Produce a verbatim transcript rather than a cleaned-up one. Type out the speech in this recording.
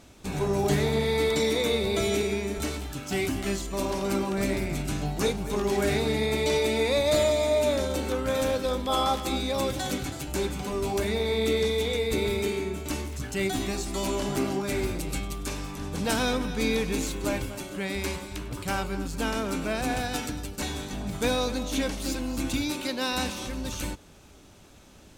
For a wave to take this boat away, waiting for a wave, the rhythm of the ocean, waiting for a wave to take this boat away. But now the beard is flat grey, the cabin's now a bed, building ships and teak and ash from the ship.